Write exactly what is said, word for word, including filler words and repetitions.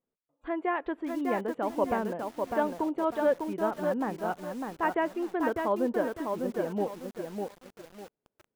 参加这次义演的小伙伴们将公交车挤得满满的，大家兴奋地讨论着自己的节目。